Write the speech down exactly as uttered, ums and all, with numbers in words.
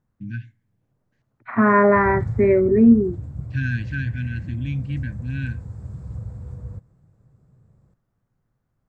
เห็นปะพาราเซลลิงใช่ใช่พาราเซลลิงที่แบบว่า